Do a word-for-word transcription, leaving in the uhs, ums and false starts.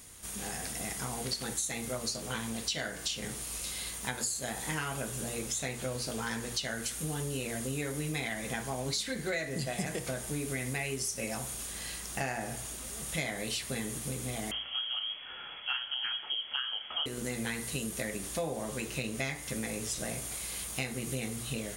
uh, I always went to Saint Rosa Lima Church. You know. I was uh, out of the Saint Rosa Lima Church one year, the year we married. I've always regretted that, but we were in Maysville uh, Parish when we married. Then in nineteen thirty-four, we came back to Maysville, and we've been here